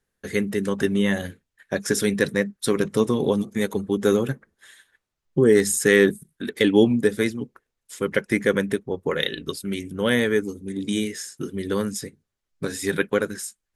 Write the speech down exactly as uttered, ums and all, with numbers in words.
La gente no tenía acceso a internet, sobre todo, o no tenía computadora. Pues el, el boom de Facebook fue prácticamente como por el dos dos mil nueve, dos mil diez, dos mil once. No sé si recuerdas.